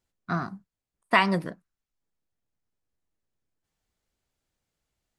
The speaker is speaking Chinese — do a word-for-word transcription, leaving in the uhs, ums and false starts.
嗯，三个字。